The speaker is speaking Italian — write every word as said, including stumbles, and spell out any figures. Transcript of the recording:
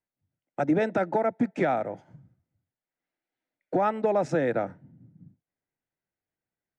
Ma diventa ancora più chiaro quando la sera